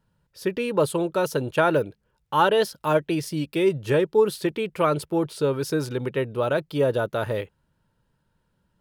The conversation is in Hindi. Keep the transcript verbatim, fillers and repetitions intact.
सिटी बसों का संचालन आरएसआरटीसी के Jaipur city transport services limited द्वारा किया जाता है।